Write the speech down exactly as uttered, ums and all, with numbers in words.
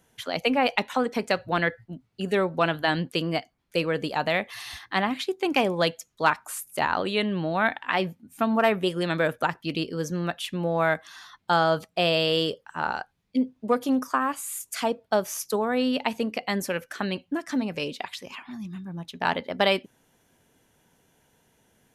Actually, I think I, I probably picked up one or either one of them thinking that they were the other. And I actually think I liked Black Stallion more. I, from what I vaguely remember of Black Beauty, it was much more of a uh, working class type of story, I think, and sort of coming, not coming of age, actually. I don't really remember much about it, but I